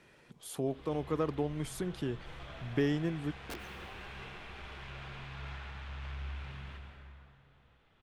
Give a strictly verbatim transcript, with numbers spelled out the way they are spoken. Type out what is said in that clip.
Soğuktan o kadar donmuşsun ki beynin